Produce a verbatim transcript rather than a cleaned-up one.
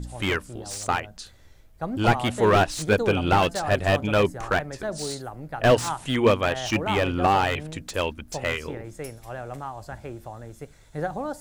fearful sight. Lucky for us that the Louts had had no practice, else few of us should be alive to tell the tale.